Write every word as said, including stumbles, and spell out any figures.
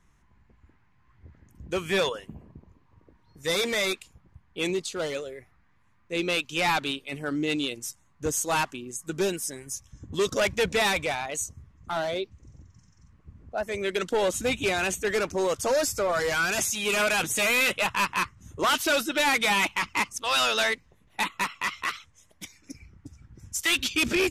the villain, they make, in the trailer, they make Gabby and her minions, the Slappies, the Bensons, look like the bad guys, alright? I think they're going to pull a sneaky on us. They're going to pull a Toy Story on us. You know what I'm saying? Lotso's the bad guy. Spoiler alert. Stinky Pete